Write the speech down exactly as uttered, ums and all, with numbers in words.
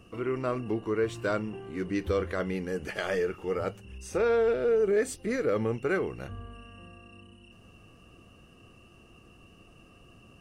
vreun alt bucureștean iubitor ca mine de aer curat, să respirăm împreună.